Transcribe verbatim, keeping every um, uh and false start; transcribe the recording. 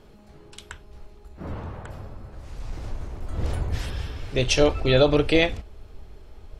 De hecho, cuidado porque